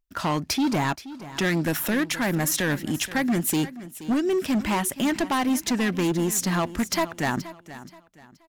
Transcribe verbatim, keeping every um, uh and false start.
called Tdap, during the third trimester of each pregnancy, women can pass antibodies to their babies to help protect them.